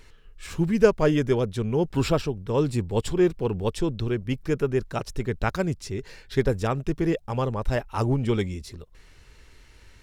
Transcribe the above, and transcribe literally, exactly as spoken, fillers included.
সুবিধা পাইয়ে দেওয়ার জন্য প্রশাসক দল যে বছরের পর বছর ধরে বিক্রেতাদের কাছ থেকে টাকা নিচ্ছে সেটা জানতে পেরে আমার মাথায় আগুন জ্বলে গিয়েছিল।